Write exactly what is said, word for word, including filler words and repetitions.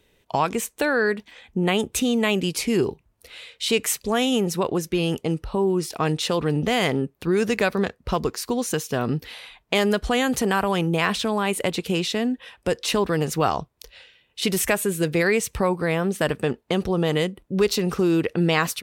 August third, nineteen ninety-two. She explains what was being imposed on children then through the government public school system and the plan to not only nationalize education, but children as well. She discusses the various programs that have been implemented, which include mass